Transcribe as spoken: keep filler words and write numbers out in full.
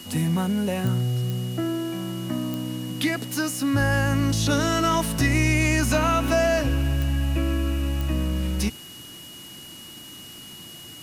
den man lernt. Gibt es Menschen auf dieser Welt,